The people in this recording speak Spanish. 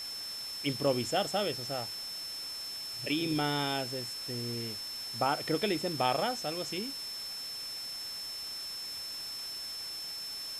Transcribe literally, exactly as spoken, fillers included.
improvisar, ¿sabes? O sea, rimas, este, bar- creo que le dicen barras, algo así.